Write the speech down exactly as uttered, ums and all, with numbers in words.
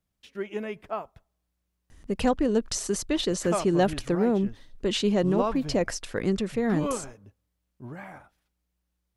in a cup. The Kelpie looked suspicious as he left the room, but she had no pretext for interference. Good wrath.